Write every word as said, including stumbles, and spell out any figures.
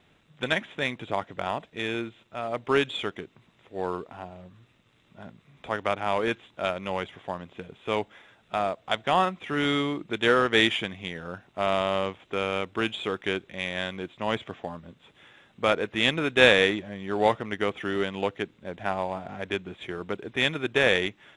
the next thing to talk about is a bridge circuit for um, uh, talk about how its uh, noise performance is. So uh, I've gone through the derivation here of the bridge circuit and its noise performance. But at the end of the day, and you're welcome to go through and look at, at how I did this here, but at the end of the day,